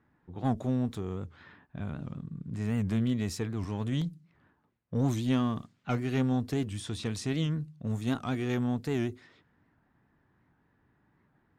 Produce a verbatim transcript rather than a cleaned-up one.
grands contes euh, euh, des années deux mille et celles d'aujourd'hui, on vient agrémenter du social selling, on vient agrémenter